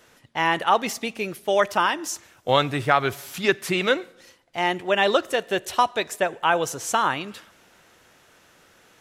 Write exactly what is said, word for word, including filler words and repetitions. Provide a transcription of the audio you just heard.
And I'll be speaking four times. Und ich habe vier Themen. And when I looked at the topics that I was assigned,